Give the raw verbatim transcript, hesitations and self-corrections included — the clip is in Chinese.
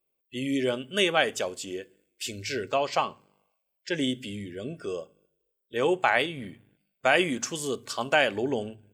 比喻人内外皎洁，品质高尚。这里比喻人格。刘白羽，白羽出自唐代卢龙